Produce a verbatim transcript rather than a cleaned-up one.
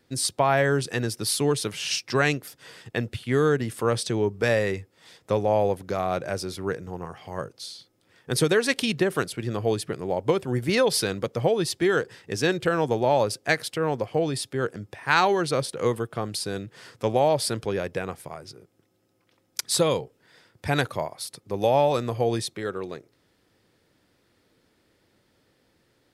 inspires and is the source of strength and purity for us to obey the law of God as is written on our hearts. And so there's a key difference between the Holy Spirit and the law. Both reveal sin, but the Holy Spirit is internal, the law is external. The Holy Spirit empowers us to overcome sin. The law simply identifies it. So, Pentecost, the law and the Holy Spirit are linked.